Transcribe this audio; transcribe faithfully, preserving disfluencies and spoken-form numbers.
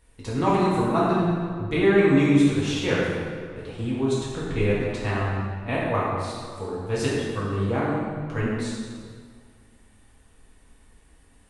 It is Nottingham from London, bearing news to the sheriff that he was to prepare the town at once for a visit from the young Prince